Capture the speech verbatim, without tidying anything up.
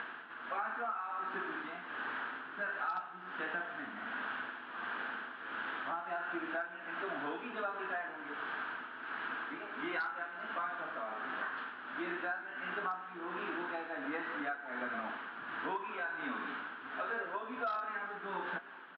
पांचवा आप इससे पूछें, सर आप जिस सेटअप में हैं वहाँ पे आपकी रिटायरमेंट इनकम होगी जब आप रिटायर्ड होंगे? ठीक है, ये यहाँ पे आपने पांचवा सवाल किया, ये रिटायरमेंट इनकम आपकी होगी? वो कहेगा यस या कहेगा नो, होगी या नहीं होगी। अगर होगी तो आपने यहाँ पे दो